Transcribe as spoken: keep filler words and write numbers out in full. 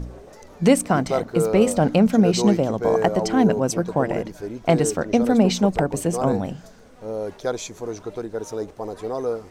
This content is based on information available at the time it was recorded and is for informational purposes only. Chiar și fără jucătorii care sunt la echipa națională,